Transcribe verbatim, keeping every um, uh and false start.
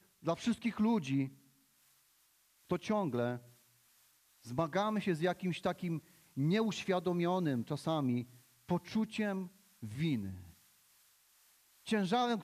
dla wszystkich ludzi, to ciągle zmagamy się z jakimś takim nieuświadomionym czasami poczuciem winy. Ciężarem,